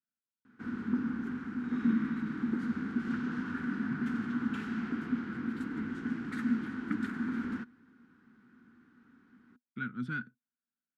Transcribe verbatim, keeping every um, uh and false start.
Claro, o sea,